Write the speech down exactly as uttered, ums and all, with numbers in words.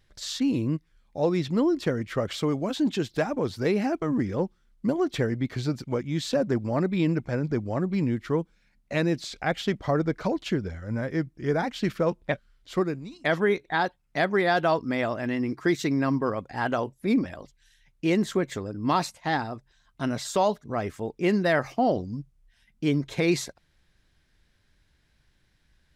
seeing all these military trucks. So it wasn't just Davos. They have a real military because of what you said. They want to be independent. They want to be neutral. And it's actually part of the culture there. And it, it actually felt sort of neat. Every, ad, every adult male and an increasing number of adult females in Switzerland must have an assault rifle in their home in case